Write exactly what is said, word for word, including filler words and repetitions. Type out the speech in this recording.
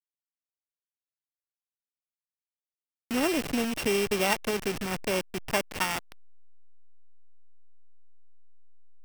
You're listening to the Outdoors with Myself with podcast.